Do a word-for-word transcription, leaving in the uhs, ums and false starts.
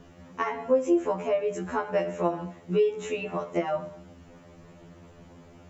I'm waiting for Carrie to come back from Rain three Hotel.